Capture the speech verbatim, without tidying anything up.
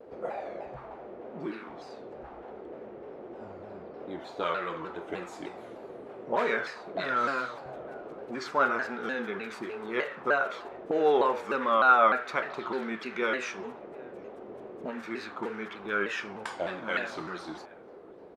You've started on the defensive. Oh yes. Uh, this one hasn't earned anything yet, but all of them are tactical mitigation and physical mitigation and, and some resistance.